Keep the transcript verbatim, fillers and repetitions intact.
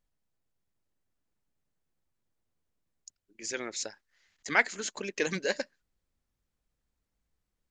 الجزيره نفسها. انت معاك فلوس كل الكلام ده؟